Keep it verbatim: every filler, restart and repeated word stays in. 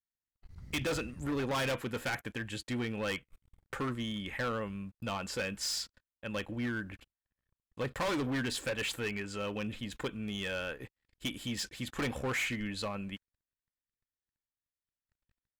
it doesn't really line up with the fact that they're just doing, like, pervy harem nonsense and, like, weird... Like, probably the weirdest fetish thing is uh, when he's putting the, uh... He, he's he's putting horseshoes on the...